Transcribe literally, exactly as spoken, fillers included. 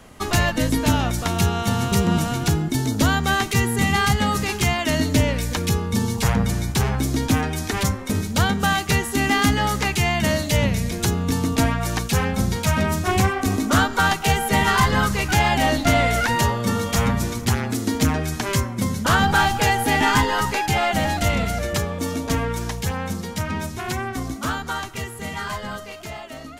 Me destapa. Mamá, ¿qué será lo que quiere el negro? Mamá, ¿qué será lo que quiere el negro? Mamá, ¿qué será lo que quiere el negro? Mamá, ¿qué será lo que quiere el negro? Mamá, ¿qué será lo que quiere el negro?